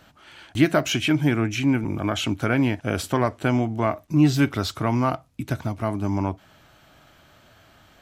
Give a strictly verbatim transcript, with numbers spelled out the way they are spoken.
Dieta przeciętnej rodziny na naszym terenie sto lat temu była niezwykle skromna i tak naprawdę monotonna.